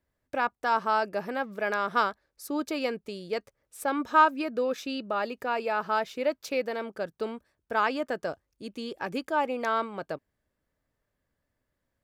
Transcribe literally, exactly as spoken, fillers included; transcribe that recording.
प्राप्ताः गहनव्रणाः सूचयन्ति यत् सम्भाव्यदोषी बालिकायाः शिरच्छेदनं कर्तुं प्रायतत इति अधिकारिणां मतम्।